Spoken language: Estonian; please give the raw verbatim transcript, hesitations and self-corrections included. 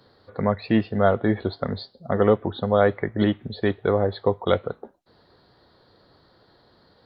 aktsiisimäärade ühtlustamist, aga lõpuks on vaja ikkagi liikmesriikide vahelist kokkulepet.